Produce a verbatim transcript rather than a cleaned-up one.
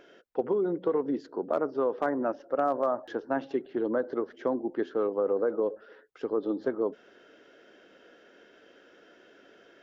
Po byłym torowisku, bardzo fajna sprawa, szesnaście kilometrów ciągu pieszo-rowerowego przechodzącego